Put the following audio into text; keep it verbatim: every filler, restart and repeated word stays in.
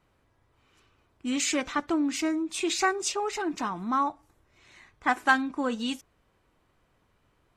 于是他动身去山丘上找猫。他翻过一